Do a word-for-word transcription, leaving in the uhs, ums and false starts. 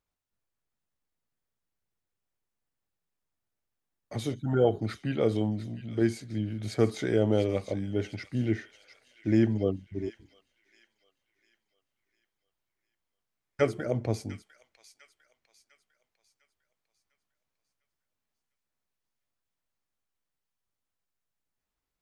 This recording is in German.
Achso, ich will mir auch ein Spiel, also basically, das hört sich eher mehr danach an, welchen Spiel ich leben wollen würde. Kannst mir anpassen.